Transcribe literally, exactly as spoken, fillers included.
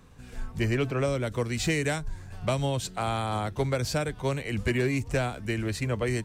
Desde el otro lado de la cordillera vamos a conversar con el periodista del vecino país de